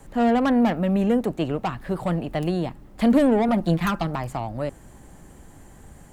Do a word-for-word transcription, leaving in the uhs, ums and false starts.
เธอแล้วมันแบบมันมีเรื่องจุกจิกหรือเปล่าคือคนอิตาลีอ่ะฉันเพิ่งรู้ว่ามันกินข้าวตอนบ่ายสองเว้ย